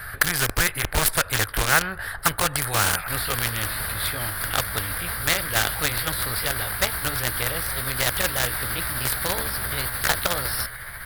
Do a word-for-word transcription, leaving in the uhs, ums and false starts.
Crise pré- et post-électorale en Côte d'Ivoire. Nous sommes une institution apolitique, mais la cohésion sociale, la paix nous intéresse. Le médiateur de la République dispose de quatorze